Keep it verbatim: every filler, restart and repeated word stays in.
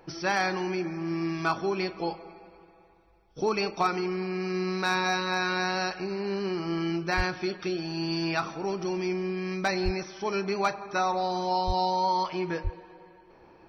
الإنسان مما خلق خلق من ماء دافق يخرج من بين الصلب والترائب